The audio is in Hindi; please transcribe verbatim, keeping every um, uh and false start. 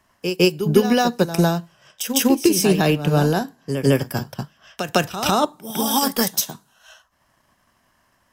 एक दुबला पतला छोटी सी हाइट वाला लड़का था, पर था बहुत अच्छा।